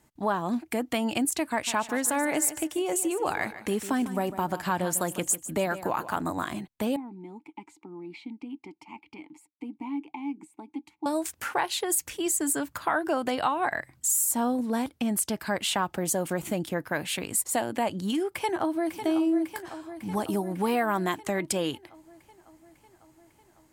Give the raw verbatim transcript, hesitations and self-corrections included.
Well, good thing Instacart shoppers are as picky as you are. They find ripe avocados like it's their guac on the line. They are milk expiration date detectives. They bag eggs like the twelve precious pieces of cargo they are. So let Instacart shoppers overthink your groceries so that you can overthink what you'll wear on that third date.